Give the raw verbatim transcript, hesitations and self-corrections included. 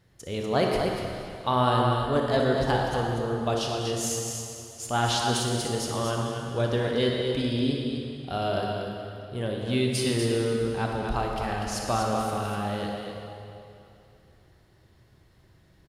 a like on whatever platform you're watching this slash listening to this on, whether it be uh, you know, YouTube, Apple Podcasts, Spotify,